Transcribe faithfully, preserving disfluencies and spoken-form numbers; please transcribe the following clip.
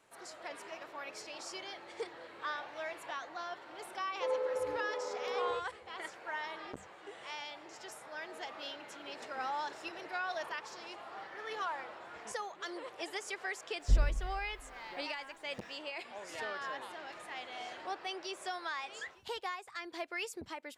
She pretends to be like a foreign exchange student, um, learns about love from this guy, has a first crush and best friend, and just learns that being a teenage girl, a human girl, is actually really hard. So, um, is this your first Kids' Choice Awards? Yeah. Are you guys excited to be here? Oh, yeah, so excited. so excited. Well, thank you so much. Hey guys, I'm Piper Reese from Piper's